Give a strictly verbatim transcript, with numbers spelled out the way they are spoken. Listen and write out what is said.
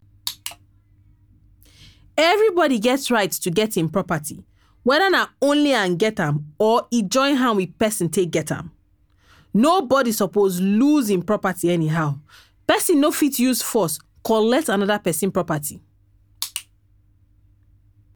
Everybody gets right to get im property, whether na only am get am or e join hand with person take get am. Nobody suppose lose im property anyhow. Person no fit use force collect another person property.